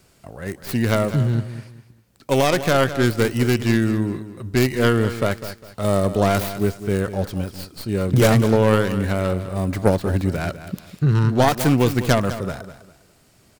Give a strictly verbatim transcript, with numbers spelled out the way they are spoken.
All right, so you have mm-hmm. a lot of characters that either do a big area effect uh, blast with their ultimates. So you have yeah. Bangalore and you have um, Gibraltar who do that. Mm-hmm. Watson was the counter for that.